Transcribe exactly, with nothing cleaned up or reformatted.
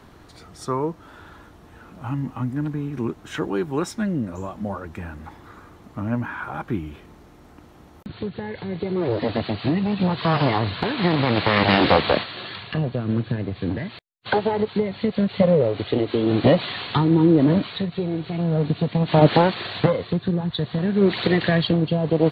So I'm, I'm going to be shortwave listening a lot more again. I'm happy. We start our demo. Alacağımız kaydesinde özellikle FETÖ terör örgütüne değindi. Almanya'nın Türkiye'nin terör örgütü P K K ve Fethullahçı terör örgütüne karşı mücadele